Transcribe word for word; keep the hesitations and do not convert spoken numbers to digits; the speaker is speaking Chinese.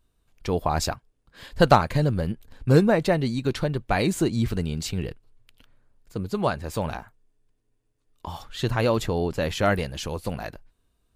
周华想，他打开了门，门外站着一个穿着白色衣服的年轻人。怎么这么晚才送来？哦，是他要求在十二点的时候送来的。